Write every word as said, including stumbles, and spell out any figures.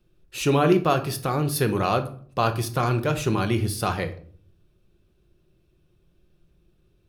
شمالی پاکستان سے مراد پاکستان کا شمالی حصہ ہے۔